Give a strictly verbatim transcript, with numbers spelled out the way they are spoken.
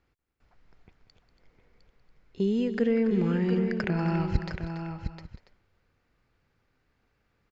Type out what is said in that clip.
игры майнкрафт